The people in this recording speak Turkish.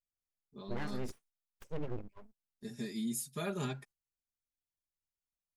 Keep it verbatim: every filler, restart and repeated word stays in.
Biraz Vallahi riskli bir durum. iyi, süper de hak.